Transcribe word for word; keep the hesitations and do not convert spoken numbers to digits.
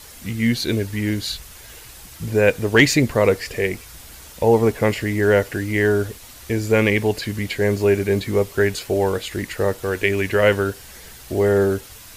use and abuse that the racing products take all over the country year after year is then able to be translated into upgrades for a street truck or a daily driver, where